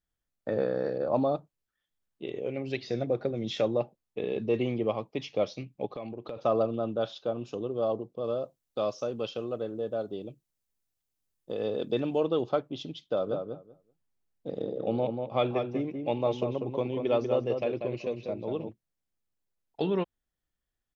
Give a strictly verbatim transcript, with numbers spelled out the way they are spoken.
Ee, ama e, önümüzdeki sene bakalım inşallah e, dediğin gibi haklı çıkarsın. Okan Buruk hatalarından ders çıkarmış olur ve Avrupa'da Galatasaray başarılar elde eder diyelim. Ee, benim bu arada ufak bir işim çıktı abi. Ee, onu, onu hallettiğim ondan sonra bu konuyu biraz daha detaylı konuşalım seninle, olur mu? Olur.